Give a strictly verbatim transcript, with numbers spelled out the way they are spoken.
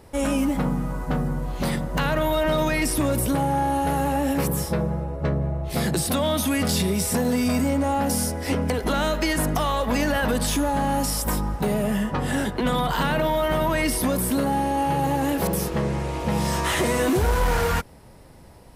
I don't wanna waste what's left. The storms we chase are leading us, and love is all we'll ever trust. Yeah, no, I don't wanna waste what's left. And I